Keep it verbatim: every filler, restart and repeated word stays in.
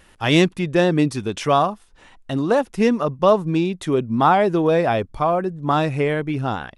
I emptied them into the trough and left him above me to admire the way I parted my hair behind.